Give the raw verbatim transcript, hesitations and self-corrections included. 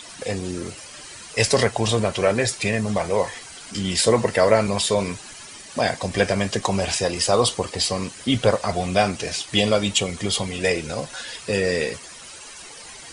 el, estos recursos naturales tienen un valor. Y solo porque ahora no son, bueno, completamente comercializados, porque son hiperabundantes. Bien lo ha dicho incluso Milei, ¿no? Eh,